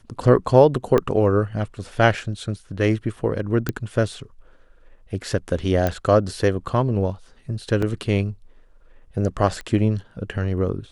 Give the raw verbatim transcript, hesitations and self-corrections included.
The clerk called the court to order after the fashion since the days before Edward the Confessor, except that he asked God to save a commonwealth instead of a king, and the prosecuting attorney rose.